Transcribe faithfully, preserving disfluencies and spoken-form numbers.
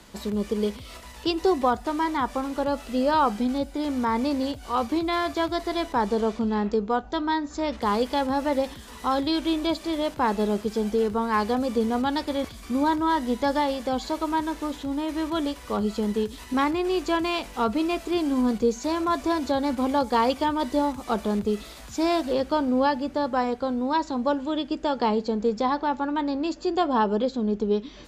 आसुनथिले किंतु वर्तमान आपणकर प्रिय अभिनेत्री मानिनी अभिनय जगत रे पाद रखुना। वर्तमान से गायिका भाव में हॉलीवुड इंडस्ट्री रे पाद रखिछन्ती एवं आगामी दिन मानकरे नुआ नुआ गीत गाई दर्शक मानकु सुनेबे बोली कहिछन्ती। मानिनी जने अभिनेत्री नुहंती, से मध्य जने भल गायिका मध्य अटंती। से एक नुआ गीत बा एक नुआ संबलपुरी गीत गाइछन्ती, जहाको आपण माने निश्चित भाव में शुणिथिबे।